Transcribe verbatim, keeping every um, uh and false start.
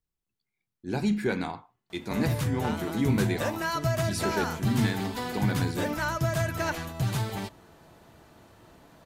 L'Aripuana est un affluent du rio Madeira qui se jette lui-même dans l'Amazonie.